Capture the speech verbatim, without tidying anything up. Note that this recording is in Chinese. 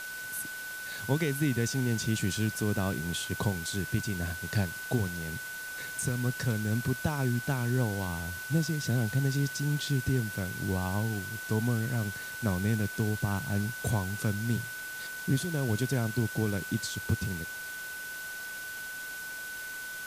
我给自己的信念期许是做到饮食控制，毕竟呢、啊，你看过年怎么可能不大鱼大肉啊？那些想想看，那些精致淀粉，哇哦，多么让脑内的多巴胺狂分泌。于是呢，我就这样度过了一直不停的。